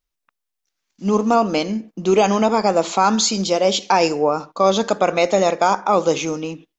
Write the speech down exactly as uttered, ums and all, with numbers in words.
Normalment, durant una vaga de fam s'ingereix aigua, cosa que permet allargar el dejuni.